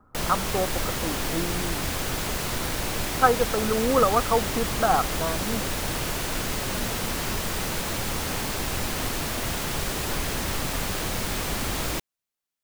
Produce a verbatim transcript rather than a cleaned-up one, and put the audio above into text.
ทำตัวปกติดีใครจะไปรู้หรอว่าเขาคิดแบบนั้น